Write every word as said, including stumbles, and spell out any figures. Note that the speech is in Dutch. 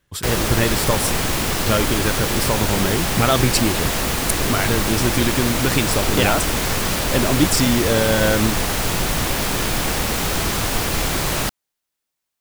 Voor de hele stad zou je kunnen zeggen, is dat nog wel mee. Maar de ambitie is er. Maar dat is natuurlijk een beginstap inderdaad. Ja. En de ambitie... Uh,